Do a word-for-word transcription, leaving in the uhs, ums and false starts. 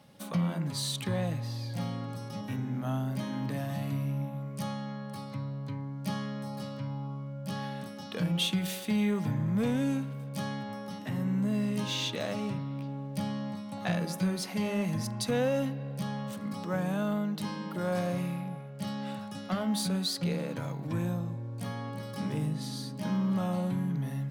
Find the stress in mundane. Don't you feel the move and the shake as those hairs turn from brown to grey? I'm so scared I will miss the moment.